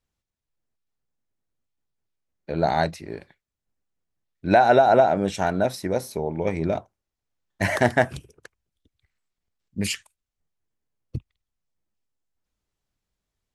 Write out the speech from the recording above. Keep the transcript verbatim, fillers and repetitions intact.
لا عادي. لا لا لا، مش عن نفسي بس والله، لا. مش